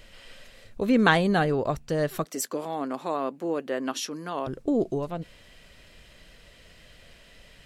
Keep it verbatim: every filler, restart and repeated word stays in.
Og vi mener jo at det faktisk går an å ha både nasjonal og oven